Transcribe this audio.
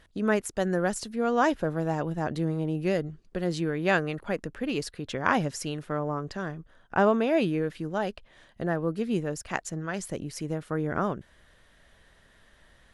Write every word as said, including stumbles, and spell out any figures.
You might spend the rest of your life over that without doing any good, but as you are young and quite the prettiest creature I have seen for a long time, I will marry you if you like, and I will give you those cats and mice that you see there for your own."